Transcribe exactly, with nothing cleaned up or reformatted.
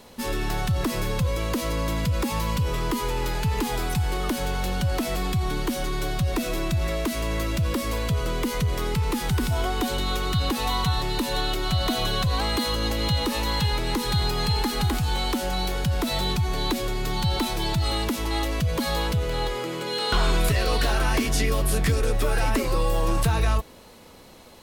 ゼロからいちを作るプライドを疑う